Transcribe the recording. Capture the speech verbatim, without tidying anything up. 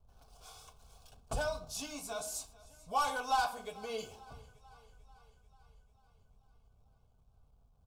Tell Jesus why you're laughing at me.